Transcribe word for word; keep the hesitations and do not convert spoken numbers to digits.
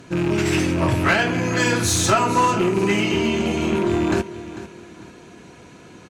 A friend is someone you need.